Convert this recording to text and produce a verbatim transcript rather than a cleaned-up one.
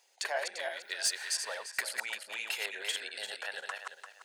Okay. Is, is like, because we, we cater to the independent